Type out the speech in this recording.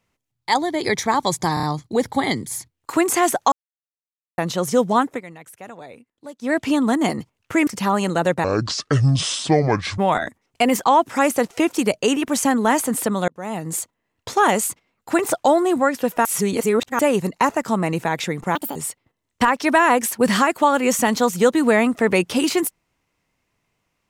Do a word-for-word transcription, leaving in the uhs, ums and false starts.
Elevate your travel style with Quince. Quince has all the essentials you'll want for your next getaway, like European linen, premium Italian leather bags, and so much more. And is all priced at fifty to eighty percent less than similar brands. Plus, Quince only works with fast, safe, and ethical manufacturing practices. Pack your bags with high-quality essentials you'll be wearing for vacations.